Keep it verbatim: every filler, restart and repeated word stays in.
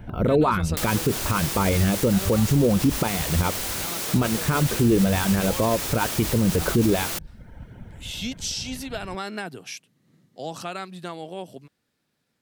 ระหว่างการฝึกผ่านไปนะฮะจนพ้นชั่วโมงที่แปดนะครับมันข้ามคืนมาแล้วนะแล้วก็พระอาทิตย์กำลังจะขึ้นแล้วهیچ چیزی برای من نداشت آخرم دیدم آقا خب